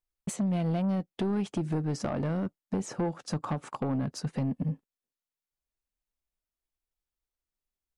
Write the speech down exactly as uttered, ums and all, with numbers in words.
ist in mehr Länge durch die Wirbelsäule bis hoch zur Kopfkrone zu finden.